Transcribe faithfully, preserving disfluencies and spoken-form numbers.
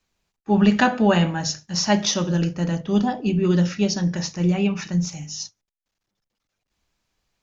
Publicà poemes, assaigs sobre literatura i biografies en castellà i en francès.